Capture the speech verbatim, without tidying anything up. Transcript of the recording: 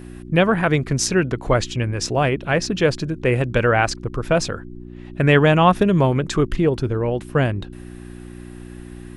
Never having considered the question in this light, I suggested that they had better ask the professor, and they ran off in a moment to appeal to their old friend.